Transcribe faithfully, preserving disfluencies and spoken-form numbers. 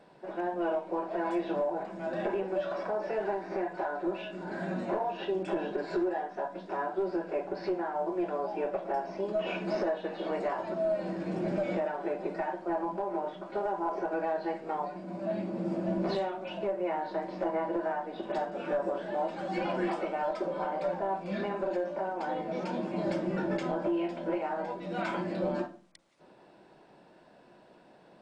No aeroporto em Lisboa, pedimos que se conservem sentados, com os cintos de segurança apertados até que o sinal luminoso e apertar cintos seja desligado. Deverão verificar que levam convosco toda a vossa bagagem de mão. Desejamos que a viagem tenha agradável e esperamos vê-los de novo. Obrigada por mais estar membro da Star Alliance. Bom dia, muito obrigada.